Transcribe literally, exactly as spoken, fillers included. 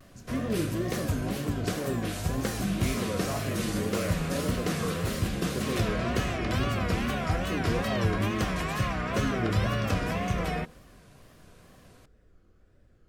People who do something wrong with the story makes sense to me, but they're not going to be able to incredible courage because they were creating something that actually will already